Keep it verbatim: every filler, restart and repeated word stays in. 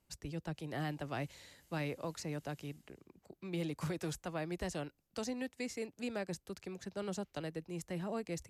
jotakin ääntä vai, vai onko se jotakin mielikuvitusta vai mitä se on. Tosin nyt vissiin viimeaikaiset tutkimukset on osoittaneet, että niistä ihan oikeasti